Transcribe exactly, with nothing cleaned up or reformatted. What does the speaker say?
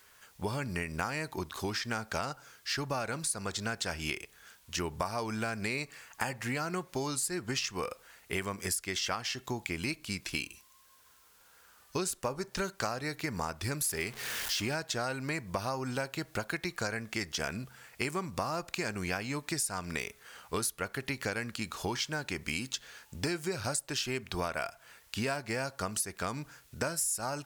वह निर्णायक उद्घोषणा का शुभारंभ समझना चाहिए जो बहाउल्लाह ने एड्रियानोपोल से विश्व एवं इसके शासकों के लिए की थी। उस पवित्र कार्य के माध्यम से शिया चाल में बहाउल्लाह के प्रकटीकरण के जन्म एवं बाब के अनुयायियों के सामने उस प्रकटीकरण की घोषणा के बीच दिव्य हस्तक्षेप द्वारा किया गया कम से कम दस साल